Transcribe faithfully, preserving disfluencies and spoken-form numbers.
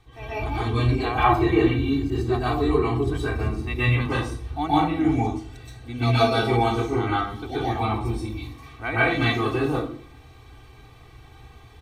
When after reality is that after you long for two seconds, then you press on the remote, you know that you want the program to want to proceed. Right? My daughter is a